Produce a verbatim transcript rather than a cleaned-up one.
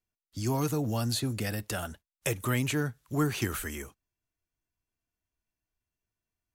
You're the ones who get it done. At Grainger, we're here for you.